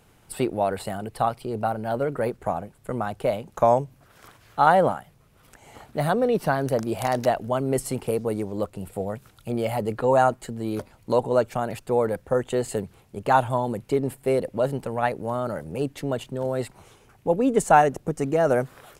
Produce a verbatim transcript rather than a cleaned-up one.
Sweetwater Sound, to talk to you about another great product from I K called I-Line. Now, how many times have you had that one missing cable you were looking for, and you had to go out to the local electronics store to purchase, and you got home, it didn't fit, it wasn't the right one, or it made too much noise? Well, we decided to put together